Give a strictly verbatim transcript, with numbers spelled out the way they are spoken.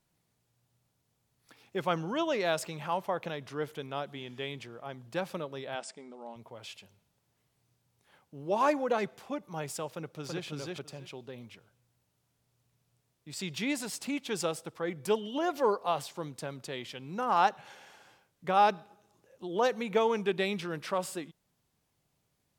If I'm really asking how far can I drift and not be in danger, I'm definitely asking the wrong question. Why would I put myself in a position, a position of potential danger? You see, Jesus teaches us to pray, deliver us from temptation, not, God, let me go into danger and trust that